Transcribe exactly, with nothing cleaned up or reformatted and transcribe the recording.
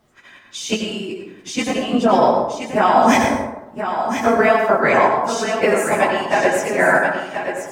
She, she's an angel. She's y'all, y'all, for real, for real. She is somebody that is here.